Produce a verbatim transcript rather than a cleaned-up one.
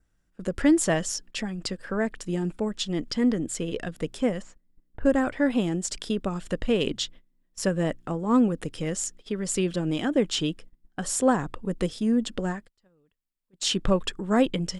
The princess, trying to correct the unfortunate tendency of the kiss, put out her hands to keep off the page, so that, along with the kiss, he received on the other cheek a slap with the huge black toad, which she poked right into